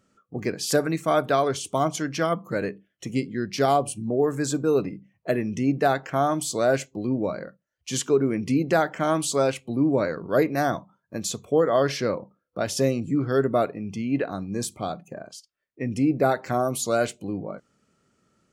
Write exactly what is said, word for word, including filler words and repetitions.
will get a seventy-five dollars sponsored job credit to get your jobs more visibility at Indeed.com slash Blue Wire. Just go to Indeed.com slash Blue Wire right now and support our show by saying you heard about Indeed on this podcast. Indeed.com slash Blue Wire.